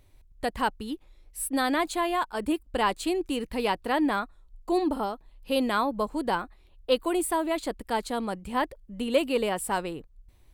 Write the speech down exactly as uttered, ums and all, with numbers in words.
तथापि, स्नानाच्या या अधिक प्राचीन तीर्थयात्रांना कुंभ हे नाव बहुधा एकोणिसाव्या शतकाच्या मध्यात दिले गेले असावे.